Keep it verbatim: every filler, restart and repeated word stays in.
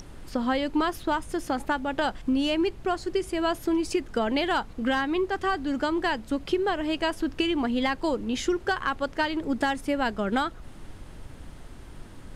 सहयोगमा स्वास्थ्य संस्थाबाट नियमित प्रसूति सेवा सुनिश्चित गर्ने र ग्रामीण तथा दुर्गमका जोखिममा रहेका सुत्केरी महिलाको निशुल्क आपतकालीन उद्धार सेवा गर्न